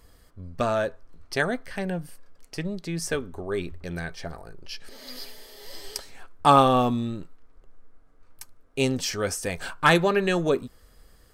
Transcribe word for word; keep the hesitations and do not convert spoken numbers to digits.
but Derek kind of didn't do so great in that challenge. Um, interesting. I want to know what